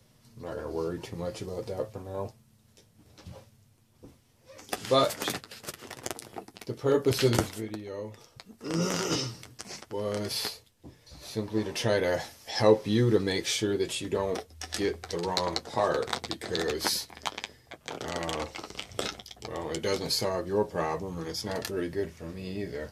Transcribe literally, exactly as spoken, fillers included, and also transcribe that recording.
I'm not going to worry too much about that for now. But the purpose of this video was simply to try to help you to make sure that you don't get the wrong part, because uh, well, it doesn't solve your problem, and it's not very good for me either.